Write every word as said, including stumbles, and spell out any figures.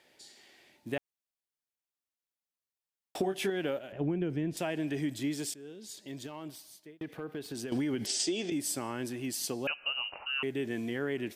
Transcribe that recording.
that portrait, a, a window of insight into who Jesus is. And John's stated purpose is that we would see these signs that he's selected and narrated